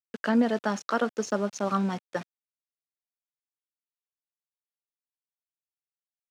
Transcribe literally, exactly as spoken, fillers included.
камерада Аскаровду сабап салганын айтты.